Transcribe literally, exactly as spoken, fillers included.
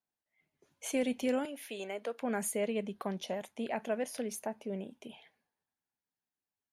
Si ritirò infine dopo una serie di concerti attraverso gli Stati Uniti.